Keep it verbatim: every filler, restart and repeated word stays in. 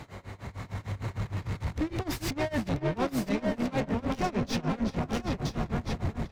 People fear the one day they might kill each other.